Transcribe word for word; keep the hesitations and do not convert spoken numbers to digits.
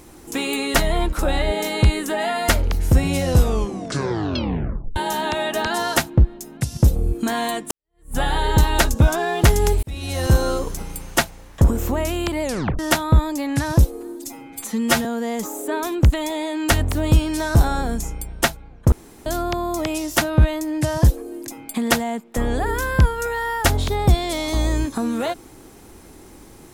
Feeling crazy for you. Fired up, my desire burning for you. We've waited long enough to know there's something between us. Will we surrender and let the love rush in? I'm ready.